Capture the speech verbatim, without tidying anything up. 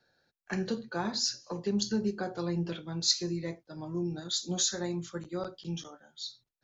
En tot cas, el temps dedicat a la intervenció directa amb alumnes no serà inferior a quinze hores.